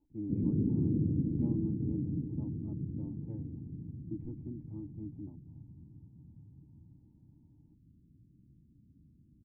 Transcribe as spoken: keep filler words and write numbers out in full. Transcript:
In a short time, Gelimer gave himself up to Belisarius, who took him to Constantinople.